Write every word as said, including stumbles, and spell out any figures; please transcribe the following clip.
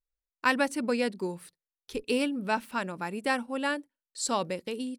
البته باید گفت که علم و فناوری در هلند سابقه‌ای